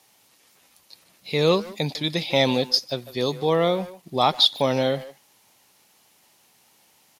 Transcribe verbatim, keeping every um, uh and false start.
Hill and through the hamlets of Villborough, Locks Corner,